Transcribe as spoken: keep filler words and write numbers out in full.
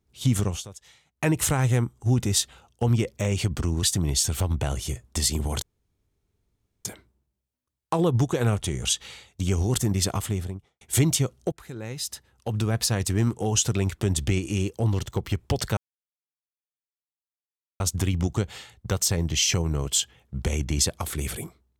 Guy Verhofstadt. En ik vraag hem hoe het is om je eigen broerste minister van België te zien worden. Alle boeken en auteurs die je hoort in deze aflevering vind je opgelijst op de website wim oosterlink punt b e onder het kopje podcast. Drie boeken, dat zijn de show notes bij deze aflevering.